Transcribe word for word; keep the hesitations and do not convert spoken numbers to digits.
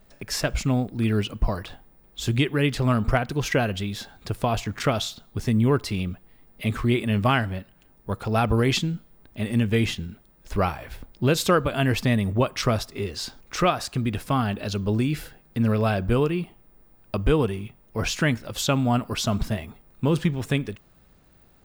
exceptional leaders apart. So get ready to learn practical strategies to foster trust within your team and create an environment where collaboration and innovation thrive. Let's start by understanding what trust is. Trust can be defined as a belief in the reliability, ability, or strength of someone or something. Most people think that